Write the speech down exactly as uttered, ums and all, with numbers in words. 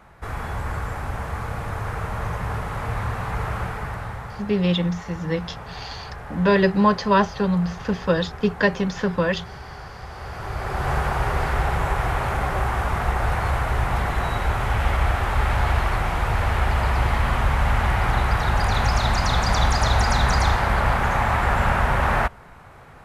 Bir verimsizlik. Böyle motivasyonum sıfır, dikkatim sıfır.